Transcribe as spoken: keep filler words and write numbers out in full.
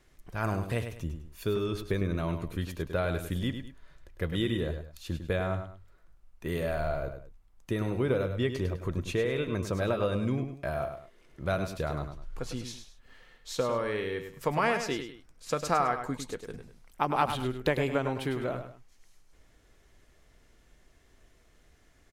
Der er nogle rigtig fede, spændende navne på Quickstep. Der er Philippe, Gaviria, Gilbert. Det er, det er nogle rytter, der virkelig har potentiale, men som allerede nu er verdensstjerner. Præcis. Så øh, for mig at se, så tager Quickstep den. Absolut, der kan ikke være nogen tvivl der.